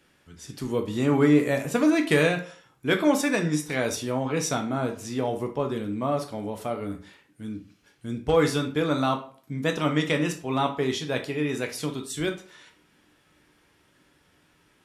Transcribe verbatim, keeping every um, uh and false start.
Si tout va bien, oui. Ça veut dire que le conseil d'administration récemment a dit on ne veut pas d'Elon Musk, on va faire une, une, une poison pill, mettre un mécanisme pour l'empêcher d'acquérir les actions tout de suite.